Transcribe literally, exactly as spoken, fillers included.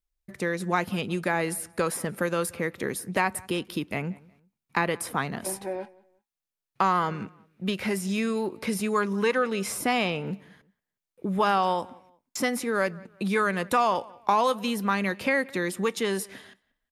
characters, why can't you guys go simp for those characters? That's gatekeeping at its finest. Mm-hmm. Um, because you, because you were literally saying, well, since you're a you're an adult, all of these minor characters, which is